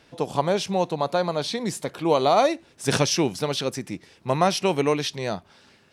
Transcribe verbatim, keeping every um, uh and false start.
או חמש מאות או מאתיים אנשים יסתכלו עליי, זה חשוב, זה מה שרציתי. ממש לא ולא לשנייה.